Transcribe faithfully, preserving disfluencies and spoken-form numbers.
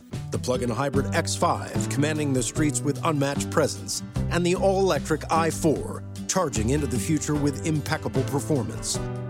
The plug-in hybrid X five, commanding the streets with unmatched presence, and the all-electric i four, charging into the future with impeccable performance.